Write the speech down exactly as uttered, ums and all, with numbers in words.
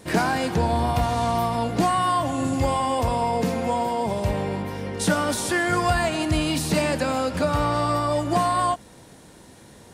开过。哦哦哦，这是为你写的歌。